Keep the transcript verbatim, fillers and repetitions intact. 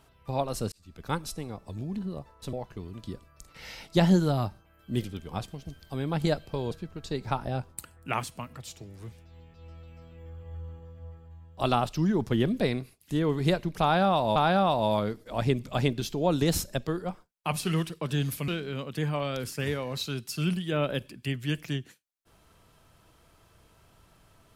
forholder sig til de begrænsninger og muligheder, som overkloden giver. Jeg hedder Mikkel Vedby Rasmussen, og med mig her på Bibliotek har jeg Lars Bankert Strove. Og Lars, du er jo på hjemmebane. Det er jo her, du plejer at, plejer at, at, hente, at hente store læs af bøger. Absolut, og det er en fornøjelse, og det har sagde jeg også tidligere, at det er virkelig